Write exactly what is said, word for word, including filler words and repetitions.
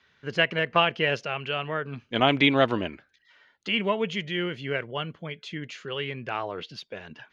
The Tech Connect Podcast. I'm John Martin. And I'm Dean Reverman. Dean, what would you do if you had one point two trillion dollars to spend?